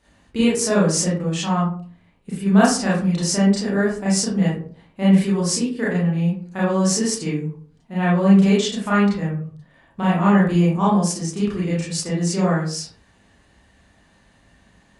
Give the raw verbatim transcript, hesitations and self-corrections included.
Be it so, said Beauchamp. If you must have me descend to earth, I submit, and if you will seek your enemy, I will assist you, and I will engage to find him, my honor being almost as deeply interested as yours.